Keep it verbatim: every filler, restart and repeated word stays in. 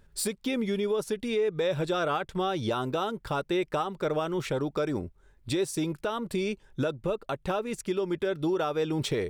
સિક્કિમ યુનિવર્સિટીએ બે હજાર આઠમાં યાંગાંગ ખાતે કામ કરવાનું શરૂ કર્યું, જે સિંગતામથી લગભગ અઠ્ઠાવીસ કિલોમીટર દૂર આવેલું છે.